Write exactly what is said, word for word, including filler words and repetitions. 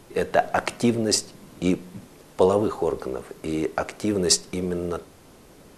Это активность и половых органов, и активность именно